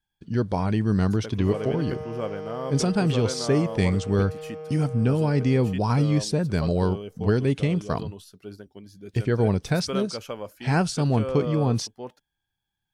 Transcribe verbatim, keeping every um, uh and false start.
Your body remembers to do it for you. And sometimes you'll say things where you have no idea why you said them or where they came from. If you ever want to test this, have someone put you on